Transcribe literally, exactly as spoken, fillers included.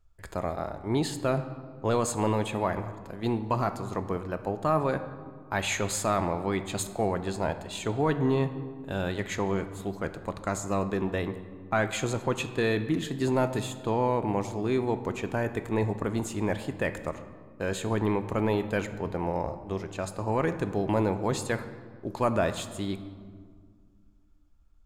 Директора міста Лева Семеновича Вайнгарта. Він багато зробив для Полтави, а що саме ви частково дізнаєтесь сьогодні, якщо ви слухаєте подкаст за один день. А якщо захочете більше дізнатись, то, можливо, почитаєте книгу «Провінційний архітектор». Сьогодні ми про неї теж будемо дуже часто говорити, бо у мене в гостях укладач цієї